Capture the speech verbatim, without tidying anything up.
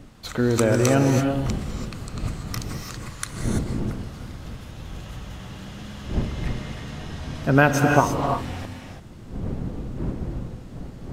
Screw that in. And that's the pump.